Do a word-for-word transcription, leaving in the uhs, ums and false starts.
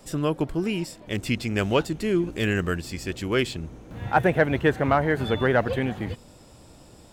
some local police and teaching them what to do in an emergency situation. I think having the kids come out here is a great opportunity.